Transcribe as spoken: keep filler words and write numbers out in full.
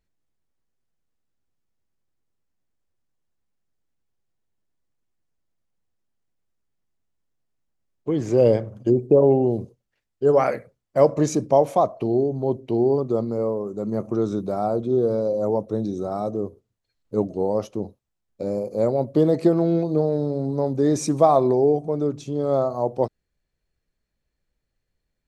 Pois é, esse é o, eu, a- é o principal fator, motor da, meu, da minha curiosidade, é, é o aprendizado. Eu gosto. É, é uma pena que eu não, não, não dei esse valor quando eu tinha a oportunidade